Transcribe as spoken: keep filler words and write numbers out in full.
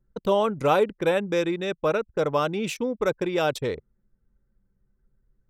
અર્થોન dried ક્રેનબેરીને પરત કરવાની શું પ્રક્રિયા છે?